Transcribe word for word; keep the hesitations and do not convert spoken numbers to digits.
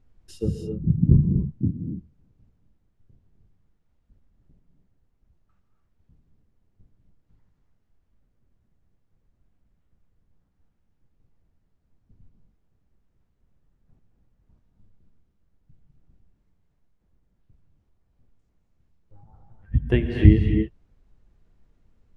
Entendi.